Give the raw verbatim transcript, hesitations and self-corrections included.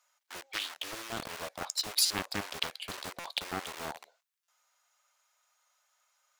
Le Pays d'Ulm est la partie occidentale de l'actuel département de l'Orne.